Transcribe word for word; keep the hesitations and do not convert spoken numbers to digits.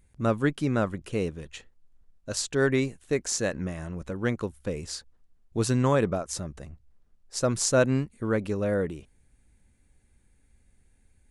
Mavriky Mavrikyevich, a sturdy, thick-set man with a wrinkled face, was annoyed about something, some sudden irregularity.